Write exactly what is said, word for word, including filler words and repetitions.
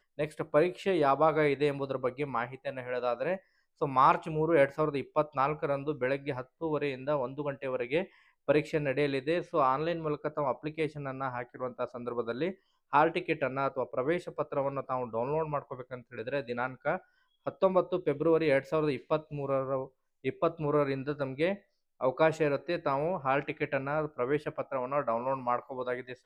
Next ಪರೀಕ್ಷೆ ಯಾವಾಗ ಇದೆ ಎಂಬುದರ ಬಗ್ಗೆ ಮಾಹಿತಿಯನ್ನು ಹೇಳೋದಾದರೆ, ಸೊ ಮಾರ್ಚ್ ಮೂರು ಎರಡು ಸಾವಿರದ ಇಪ್ಪತ್ನಾಲ್ಕರಂದು ಬೆಳಗ್ಗೆ ಹತ್ತುವರೆಯಿಂದ ಒಂದು ಗಂಟೆವರೆಗೆ ಪರೀಕ್ಷೆ ನಡೆಯಲಿದೆ. ಸೊ ಆನ್ಲೈನ್ ಮೂಲಕ ತಾವು ಅಪ್ಲಿಕೇಶನನ್ನು ಹಾಕಿರುವಂಥ ಸಂದರ್ಭದಲ್ಲಿ ಹಾಲ್ ಟಿಕೆಟನ್ನು ಅಥವಾ ಪ್ರವೇಶ ಪತ್ರವನ್ನು ತಾವು ಡೌನ್ಲೋಡ್ ಮಾಡ್ಕೋಬೇಕಂತ ಹೇಳಿದರೆ ದಿನಾಂಕ ಹತ್ತೊಂಬತ್ತು ಫೆಬ್ರವರಿ ಎರಡು ಸಾವಿರದ ಇಪ್ಪತ್ತ್ಮೂರರ ಇಪ್ಪತ್ತ್ಮೂರರಿಂದ ತಮಗೆ ಅವಕಾಶ ಇರುತ್ತೆ. ತಾವು ಹಾಲ್ ಟಿಕೆಟನ್ನು ಪ್ರವೇಶ ಪತ್ರವನ್ನು ಡೌನ್ಲೋಡ್ ಮಾಡ್ಕೋಬೋದಾಗಿದೆ.